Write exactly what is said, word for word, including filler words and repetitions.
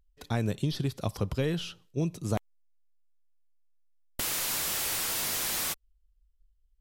eine Inschrift auf Hebräisch und sein